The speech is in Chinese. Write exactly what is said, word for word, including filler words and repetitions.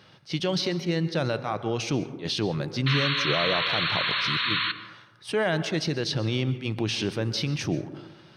其中先天占了大多数，也是我们今天主要要探讨的疾病。虽然确切的成因并不十分清楚，